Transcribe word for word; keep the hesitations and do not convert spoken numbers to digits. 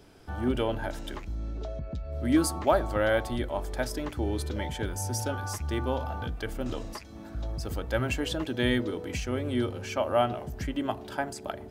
You don't have to. We use a wide variety of testing tools to make sure the system is stable under different loads. So for demonstration today, we'll be showing you a short run of three D Mark TimeSpy.